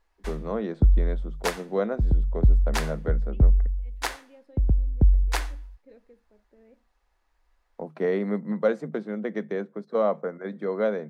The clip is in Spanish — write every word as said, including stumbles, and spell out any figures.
pues no, y eso tiene sus cosas buenas y sus cosas también adversas, ¿no? De hecho, hoy en día soy muy independiente, creo que es parte de... Ok, me, me parece impresionante que te hayas puesto a aprender yoga de